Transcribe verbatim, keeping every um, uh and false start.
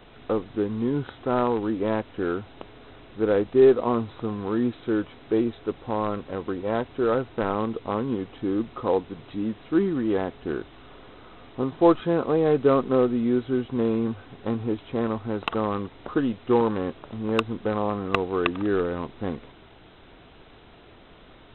of the new style reactor that I did on some research based upon a reactor I found on YouTube called the G three reactor. Unfortunately, I don't know the user's name, and his channel has gone pretty dormant, and he hasn't been on in over a year, I don't think.